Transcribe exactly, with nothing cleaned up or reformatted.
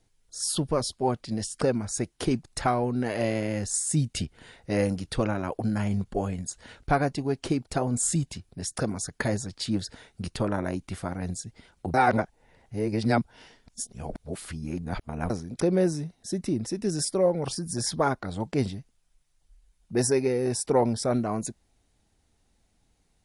SuperSport nesicema seCape Town eh City eh ngithola la u nine points phakathi kweCape Town City nesicema seKaizer Chiefs ngithola la idifference kubanga eh ke nyama yo bofiyena balazi incemezi sithini sithi zi strong or sithi zisibaga zonke nje bese ke strong Sundowns